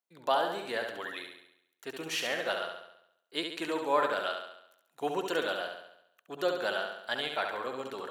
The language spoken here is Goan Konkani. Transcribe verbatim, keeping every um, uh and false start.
एक बालदी घेयात व्हडली, तेतून शेण घालात, एक किलो गॉड घालात, गोमुत्र घालात, उदक घालात आनी एक आठवडोभर दवरात.